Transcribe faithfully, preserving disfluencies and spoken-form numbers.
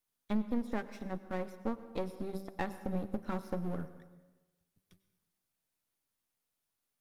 and construction of price book is used to estimate the cost of work.